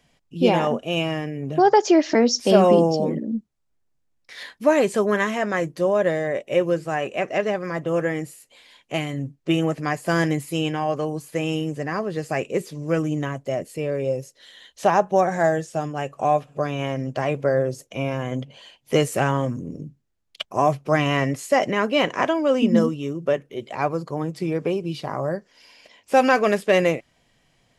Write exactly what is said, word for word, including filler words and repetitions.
you Yeah. know, and Well, that's your first baby so too. right. So when I had my daughter, it was like af- after having my daughter and s- and being with my son and seeing all those things, and I was just like, it's really not that serious. So I bought her some like off-brand diapers and this um off-brand set. Now again, I don't really know Hmm. you, but it, I was going to your baby shower, so I'm not going to spend it.